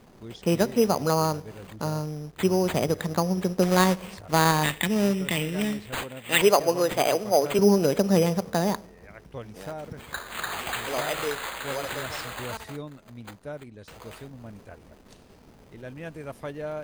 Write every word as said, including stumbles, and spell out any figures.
Thì rất hy vọng là uh, Cebu sẽ được thành công hơn trong tương lai, và cảm ơn cái và hy vọng mọi người sẽ ủng hộ Cebu hơn nữa trong thời gian sắp tới ạ. La situación militar y la situación humanitaria. El almirante Tafalla